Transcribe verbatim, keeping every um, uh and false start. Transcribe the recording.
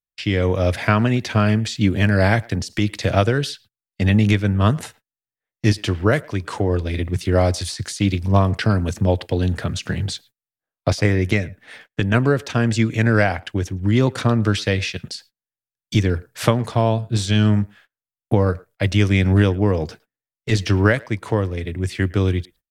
ratio of how many times you interact and speak to others in any given month is directly correlated with your odds of succeeding long-term with multiple income streams. I'll say it again. The number of times you interact with real conversations, either phone call, Zoom, or ideally in real world, is directly correlated with your ability